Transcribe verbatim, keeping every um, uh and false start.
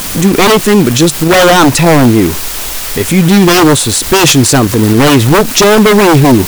do anything but just the way I'm telling you. If you do, they will suspicion something and raise whoop jamboree-hoo.